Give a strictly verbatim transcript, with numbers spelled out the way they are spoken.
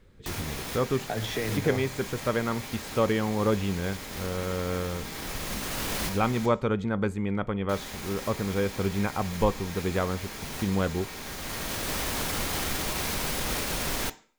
Otóż Ciche Miejsce przedstawia nam historię rodziny. Dla mnie była to rodzina bezimienna, ponieważ o tym, że jest to rodzina Abbotów, dowiedziałem się z Filmwebu.